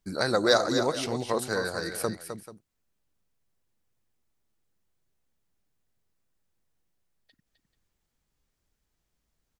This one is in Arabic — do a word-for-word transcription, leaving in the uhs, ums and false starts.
الاهلي لو وقع اي ماتش هم خلاص هي- هيكسبوا.